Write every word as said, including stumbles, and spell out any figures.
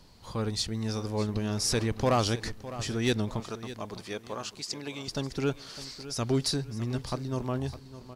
Chory z siebie niezadowolony, bo miałem serię porażek. Myślę, to jedną konkretną, albo dwie porażki z tymi legionistami, którzy zabójcy mnie napadli normalnie.